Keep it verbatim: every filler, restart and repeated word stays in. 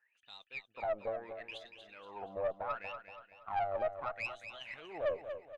topic, but I'm very interested to know a little more about it. Uh, that topic is the Halo.